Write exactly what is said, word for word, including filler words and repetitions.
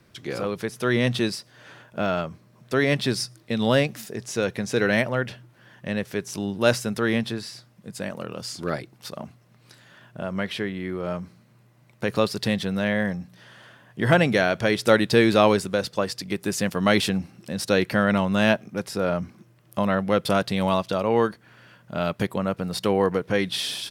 Yeah. So if it's three inches, um, three inches in length, it's uh, considered antlered, and if it's less than three inches, it's antlerless. Right. So uh, make sure you um, pay close attention there. And your hunting guide, page thirty-two, is always the best place to get this information and stay current on that. That's uh, on our website, T N wildlife dot org. Uh, pick one up in the store, but page